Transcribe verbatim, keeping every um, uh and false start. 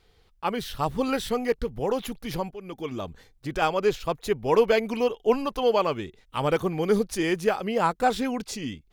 আমি সাফল্যের সঙ্গে একটা বড় চুক্তি সম্পন্ন করলাম, যেটা আমাদের সবচেয়ে বড় ব্যাঙ্কগুলোর অন্যতম বানাবে। আমার এখন মনে হচ্ছে যে আমি আকাশে উড়ছি।